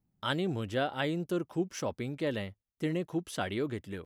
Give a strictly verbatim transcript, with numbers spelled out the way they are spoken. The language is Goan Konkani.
आनी म्हज्या आईन तर खूब शॉपिंग केलें, तिणें खूब साडयो घेतल्यो.